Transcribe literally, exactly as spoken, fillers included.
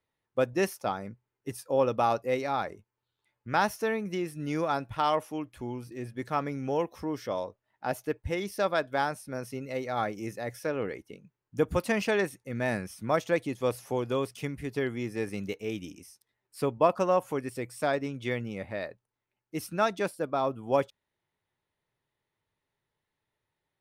But this time, it's all about A I. Mastering these new and powerful tools is becoming more crucial as the pace of advancements in A I is accelerating. The potential is immense, much like it was for those computer whizzes in the eighties. So buckle up for this exciting journey ahead. It's not just about what